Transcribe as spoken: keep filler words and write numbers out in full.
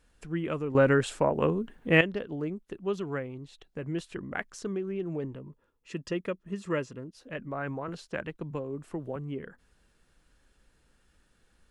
Three other letters followed, and at length it was arranged that Mister Maximilian Wyndham should take up his residence at my monastic abode for one year.